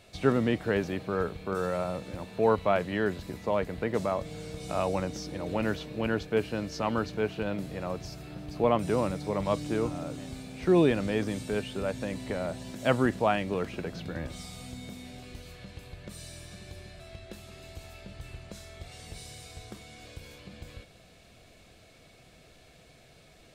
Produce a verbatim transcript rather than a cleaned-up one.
It's driven me crazy for, for uh, you know, four or five years. It's all I can think about uh, when it's, you know, winter's, winter's fishing, summer's fishing. You know, it's, it's what I'm doing. It's what I'm up to. Uh, truly an amazing fish that I think uh, every fly angler should experience.